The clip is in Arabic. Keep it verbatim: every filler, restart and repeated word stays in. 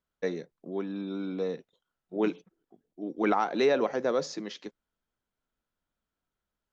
وال... وال... والعقلية لوحدها بس مش كفاية.